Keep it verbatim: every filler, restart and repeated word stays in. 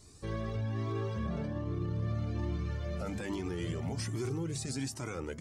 Антонина и ее муж вернулись из ресторана,